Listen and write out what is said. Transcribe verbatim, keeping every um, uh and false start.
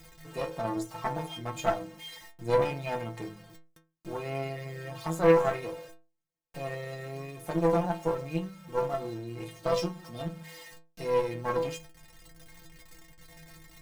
بجد أنا بستحمى في حمام شعبي زمان يعني وكده، وحصلت عريقة. آه، فاللي بقى التأمين اللي هما اللي اختشوا تمام، آه، مرضوش